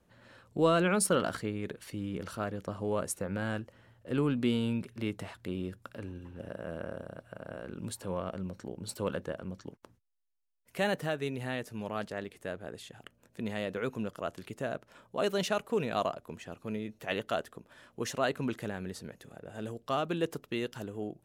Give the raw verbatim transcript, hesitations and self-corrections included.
والعنصر الأخير في الخارطة هو استعمال الويل بينج لتحقيق المستوى المطلوب، مستوى الأداء المطلوب. كانت هذه نهاية المراجعة لكتاب هذا الشهر. في النهاية أدعوكم لقراءة الكتاب، وأيضا شاركوني آراءكم، شاركوني تعليقاتكم، وإيش رأيكم بالكلام اللي سمعتوه هذا؟ هل هو قابل للتطبيق؟ هل هو